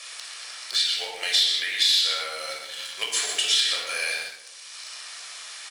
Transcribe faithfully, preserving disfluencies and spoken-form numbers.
This is what Mason Lees uh, look forward to see up there.